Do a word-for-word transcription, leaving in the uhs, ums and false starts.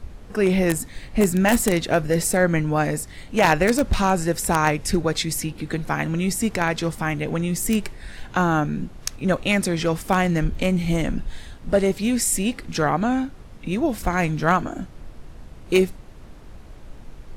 His his message of this sermon was, yeah, there's a positive side to what you seek, you can find. When you seek God, you'll find it. When you seek, um, you know, answers, you'll find them in him. But if you seek drama, you will find drama. If